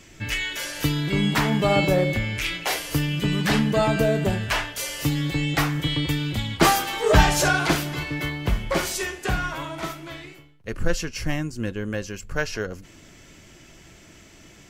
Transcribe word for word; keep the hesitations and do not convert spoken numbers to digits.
A pressure transmitter measures pressure of